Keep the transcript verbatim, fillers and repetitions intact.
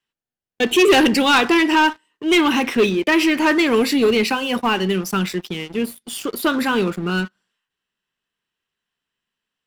呃，听起来很中二，但是它内容还可以，但是它内容是有点商业化的那种丧尸片，就是算算不上有什么。